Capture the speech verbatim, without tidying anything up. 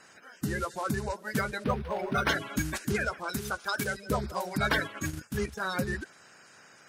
Yell up on the worry and them downtown again. Yell up on the shot and them downtown again. Little